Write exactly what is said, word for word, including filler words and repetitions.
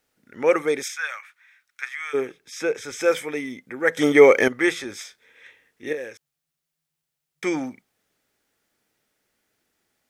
The motivated self, because you're su- successfully directing your ambitions, yes, to